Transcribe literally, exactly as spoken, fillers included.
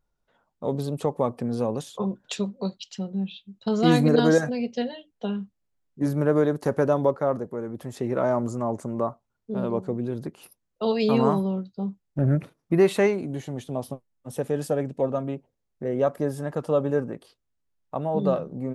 O bizim çok vaktimizi alır. O çok vakit alır. Pazar günü İzmir'e böyle aslında gidilir de. İzmir'e böyle bir tepeden bakardık. Böyle bütün şehir ayağımızın altında e, Hmm. bakabilirdik. O iyi Ama olurdu. hı hı. Bir de şey düşünmüştüm aslında. Seferihisar'a gidip oradan bir e, yat gezisine katılabilirdik. Ama o da Hmm. gün